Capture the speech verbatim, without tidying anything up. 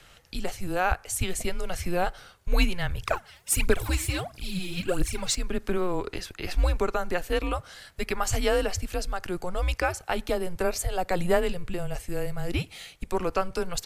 y la ciudad sigue siendo una ciudad muy dinámica, sin perjuicio, y lo decimos siempre, pero es, es muy importante hacerlo, de que más allá de las cifras macroeconómicas hay que adentrarse en la calidad del empleo en la ciudad de Madrid y por lo tanto en nuestra